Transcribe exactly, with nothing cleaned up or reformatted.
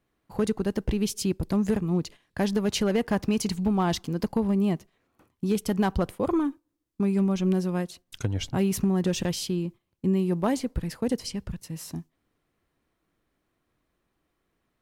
в ходе куда-то привести, потом вернуть, каждого человека отметить в бумажке, но такого нет. Есть одна платформа, мы ее можем называть, конечно, АИС «Молодежь России», и на ее базе происходят все процессы.